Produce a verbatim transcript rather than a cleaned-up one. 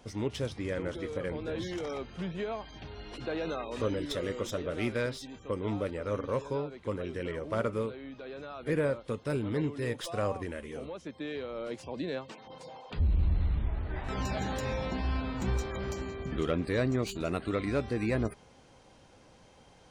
Muchas dianas diferentes. Con el chaleco salvavidas, con un bañador rojo, con el de leopardo. Era totalmente extraordinario. Durante años, la naturalidad de Diana